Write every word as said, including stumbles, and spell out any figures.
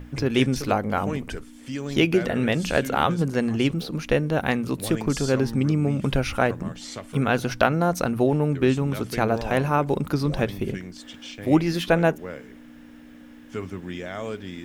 Lebenslagenarmut. Hier gilt ein Mensch als arm, wenn seine Lebensumstände ein soziokulturelles Minimum unterschreiten, ihm also Standards an Wohnung, Bildung, sozialer Teilhabe und Gesundheit fehlen. Wo diese Standards